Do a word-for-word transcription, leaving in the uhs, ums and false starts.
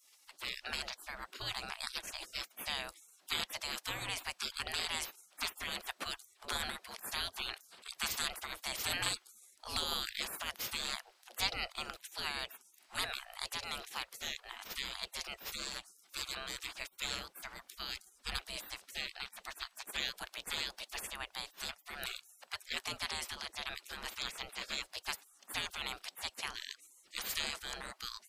for reporting the agencies. So, after the authorities were taking matters just trying to put vulnerable children at the center of this, and that law as such that didn't include women. It didn't include partners. So it didn't say that a mother who failed to report an abusive partner to protect the child would be jailed because she would be exempt from that. But I think it is a legitimate conversation to have because children in particular are so vulnerable